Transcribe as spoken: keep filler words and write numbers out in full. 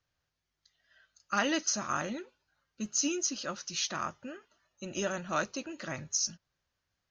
Alle Zahlen beziehen sich auf die Staaten in ihren heutigen Grenzen.